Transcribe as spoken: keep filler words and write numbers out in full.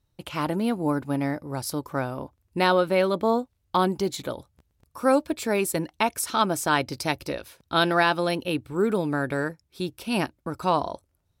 Academy Award winner Russell Crowe. Now available on digital. Crowe portrays an ex-homicide detective unraveling a brutal murder he can't recall.